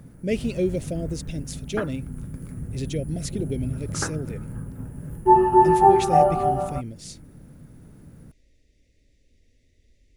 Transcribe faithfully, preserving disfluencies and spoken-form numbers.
Making over father's pants for Johnny is a job muscular women have excelled in, and for which they have become famous.